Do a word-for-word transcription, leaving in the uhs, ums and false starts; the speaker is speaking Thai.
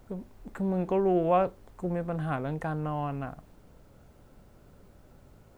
คือคือมึงก็รู้ว่ากูมีปัญหาเรื่องการนอนอ่ะ